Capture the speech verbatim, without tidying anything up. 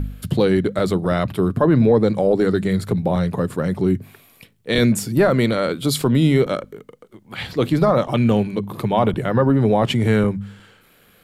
played as a Raptor, probably more than all the other games combined, quite frankly. And yeah, I mean, uh, just for me, uh, look, he's not an unknown commodity. I remember even watching him